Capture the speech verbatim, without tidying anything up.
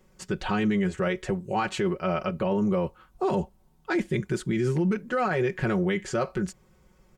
the timing is right to watch a, a golem go, oh, I think this wheat is a little bit dry. And it kind of wakes up and